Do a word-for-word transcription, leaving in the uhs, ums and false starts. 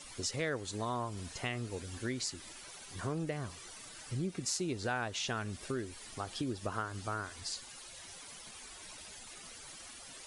His hair was long and tangled and greasy, and hung down, and you could see his eyes shining through like he was behind vines.